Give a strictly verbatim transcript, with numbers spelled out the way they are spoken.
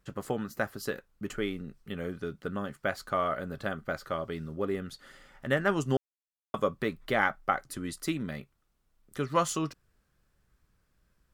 a performance deficit between, you know, the, the ninth best car and the tenth best car being the Williams. And then there was another big gap back to his teammate, because Russell